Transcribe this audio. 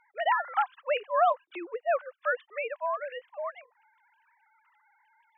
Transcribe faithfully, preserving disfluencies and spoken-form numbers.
Madame must wait or else do without her first maid of honor this morning.